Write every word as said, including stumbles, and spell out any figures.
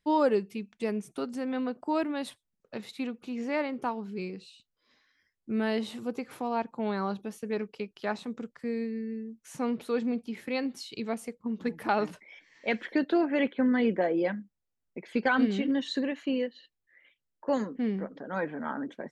pôr, tipo, gente, todos a mesma cor, mas a vestir o que quiserem, talvez. Mas vou ter que falar com elas para saber o que é que acham, porque são pessoas muito diferentes e vai ser complicado. É porque eu estou a ver aqui uma ideia que fica a meter Hum, nas fotografias. Como, hum, pronto, a noiva normalmente vai